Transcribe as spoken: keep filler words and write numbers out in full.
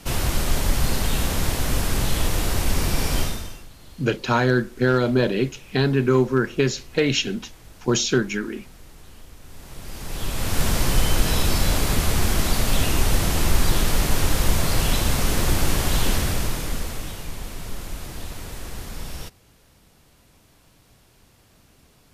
The tired paramedic handed over his patient for surgery.